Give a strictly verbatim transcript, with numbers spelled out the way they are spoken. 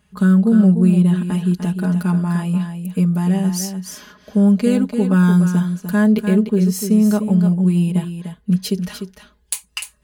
okukanga omugwira ahitaka nkamaya embarasi konka erikubanza kandi erikuzisinga omugwira nikita.